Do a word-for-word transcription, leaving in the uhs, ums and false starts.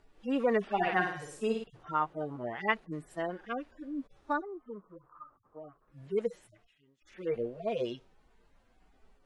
Even if I have to speak to Popham or Atkinson, I couldn't plunge into a vivisection straight away.